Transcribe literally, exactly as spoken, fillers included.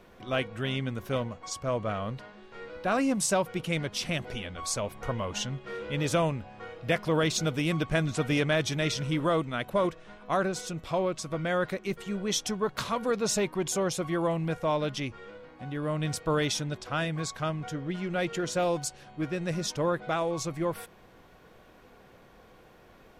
like Dream in the film Spellbound, Dali himself became a champion of self-promotion. In his own Declaration of the Independence of the Imagination, he wrote, and I quote, "Artists and poets of America, if you wish to recover the sacred source of your own mythology and your own inspiration, the time has come to reunite yourselves within the historic bowels of your